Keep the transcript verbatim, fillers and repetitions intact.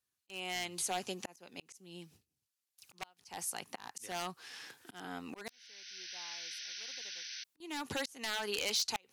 And so I think that's what makes me love tests like that. Yeah. So um, we're going to share with you guys a little bit of a, you know, personality-ish type